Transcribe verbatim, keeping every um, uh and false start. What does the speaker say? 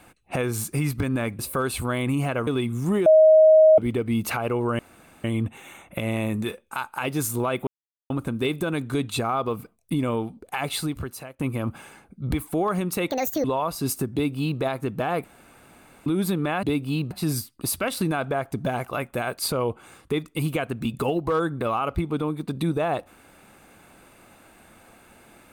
has he's been that his first reign. He had a really, really W W E title reign, and I, I just like what's going on with him. They've done a good job of, you know, actually protecting him. Before him taking those two losses to Big E back to back, losing match Big E matches, especially not back to back like that. So they he got to beat Goldberg. A lot of people don't get to do that.